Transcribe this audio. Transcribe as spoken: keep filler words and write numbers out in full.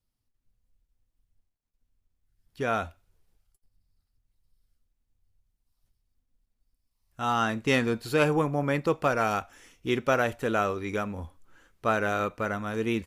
Ya. Ah, entiendo. Entonces es buen momento para ir para este lado, digamos, para, para Madrid.